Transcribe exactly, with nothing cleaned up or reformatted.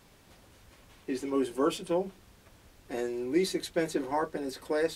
is the most versatile and least expensive harp in its class